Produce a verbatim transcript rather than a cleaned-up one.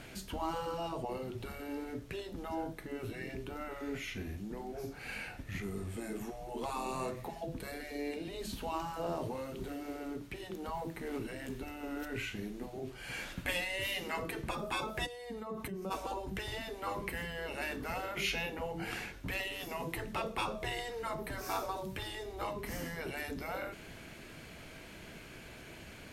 Histoire de Pinocchio de chez nous, je vais vous raconter l'histoire de Pinocchio de chez nous. Pinocchio papa, Pinocchio maman, Pinocchio de chez nous. Pinocchio papa, Pinocchio maman, Pinocchio de